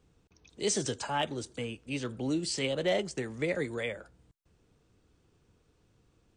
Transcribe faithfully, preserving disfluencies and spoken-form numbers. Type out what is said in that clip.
This is a timeless bait. These are blue salmon eggs. They're very rare.